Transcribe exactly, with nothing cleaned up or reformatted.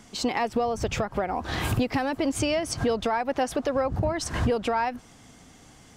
as well as a truck rental. You come up and see us, you'll drive with us with the road course, you'll drive